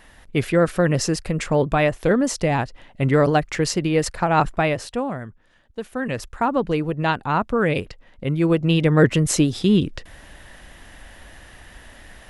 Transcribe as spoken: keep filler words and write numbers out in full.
If your furnace is controlled by a thermostat and your electricity is cut off by a storm, the furnace probably would not operate and you would need emergency heat.